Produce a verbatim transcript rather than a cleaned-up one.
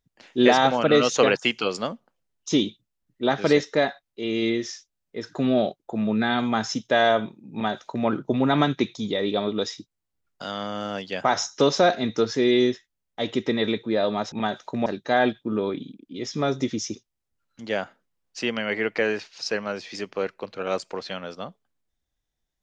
La es como fresca, en unos sobrecitos, ¿no? Sí, la Sí, sí. fresca es, es como, como una masita, ma- como, como una mantequilla, digámoslo así. Ah, ya. Pastosa, entonces hay que tenerle cuidado más, más como al cálculo y, y es más difícil. Ya. Sí, me imagino que debe ser más difícil poder controlar las porciones, ¿no?